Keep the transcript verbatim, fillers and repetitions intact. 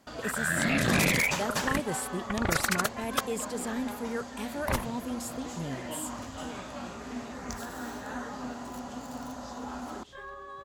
It's a secret. That's why the Sleep Number Smart Bed is designed for your ever-evolving sleep needs.